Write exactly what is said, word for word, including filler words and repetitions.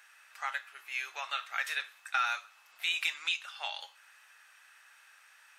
product review. Well, not a product. I did a uh, vegan meat haul.